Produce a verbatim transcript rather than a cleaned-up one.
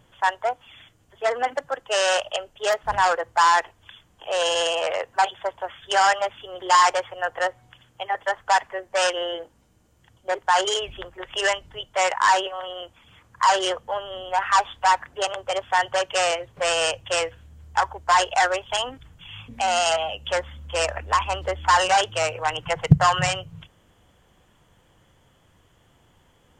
interesante, especialmente porque empiezan a brotar eh, manifestaciones similares en otras en otras partes del del país. Inclusive en Twitter hay un hay un hashtag bien interesante que es de, que es Occupy Everything, eh, que es que la gente salga y que bueno y que se tomen